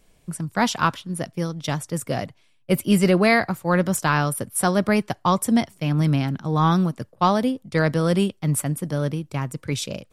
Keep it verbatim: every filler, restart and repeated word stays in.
some fresh options that feel just as good. It's easy to wear, affordable styles that celebrate the ultimate family man, along with the quality, durability, and sensibility dads appreciate.